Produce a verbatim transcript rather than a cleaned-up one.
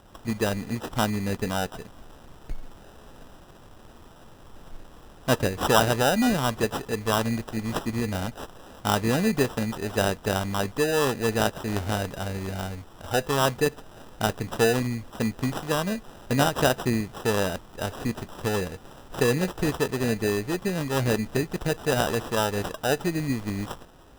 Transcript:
then each time you make an action. Okay, so I have all my objects brought into three D Studio Max. Uh, the only difference is that uh, my door is actually had a uh, hyper object uh, controlling some pieces on it, and that's actually for a, a future tutorial. So in this case what we're going to do is we're going to go ahead and take the texture atlas router out to the U Vs,